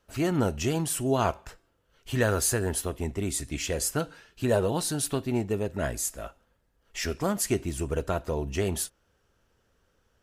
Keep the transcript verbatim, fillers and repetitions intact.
на Джеймс Уат хиляда седемстотин тридесет и шеста до хиляда осемстотин и деветнадесета. Шотландският изобретател Джеймс